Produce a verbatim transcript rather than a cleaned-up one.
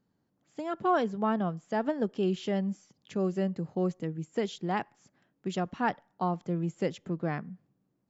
Singapore is one of seven locations chosen to host the research labs which are part of the research programme